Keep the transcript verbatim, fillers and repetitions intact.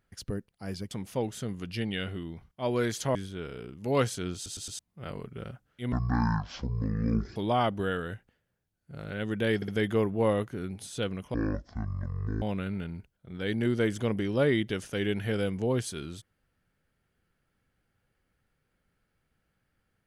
expert Isaac. Some folks in Virginia who always talk these uh, voices. I would uh, emanate from a local library. Uh, every day they go to work at seven o'clock in the morning, and, and they knew they was going to be late if they didn't hear them voices.